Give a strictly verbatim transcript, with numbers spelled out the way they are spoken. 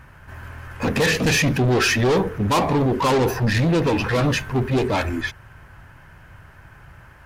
Aquesta situació va provocar la fugida dels grans propietaris.